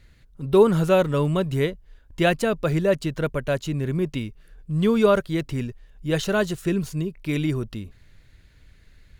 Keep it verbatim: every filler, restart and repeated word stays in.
दोन हजार नऊ मध्ये त्याच्या पहिल्या चित्रपटाची निर्मिती न्यूयॉर्क येथील यशराज फिल्म्सनी केली होती.